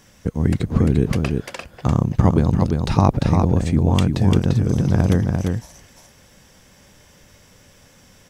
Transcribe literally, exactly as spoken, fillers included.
or you could put it, put it um, probably on probably the on top, top angle if you wanted to. It doesn't really matter. matter.